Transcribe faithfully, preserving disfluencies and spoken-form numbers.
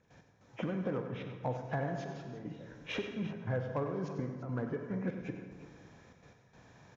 Given the location of Aransas Bay, shipping has always been a major industry.